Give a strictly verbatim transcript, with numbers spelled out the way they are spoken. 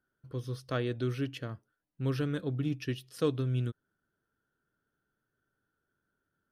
pozostaje do życia, możemy obliczyć co do minuty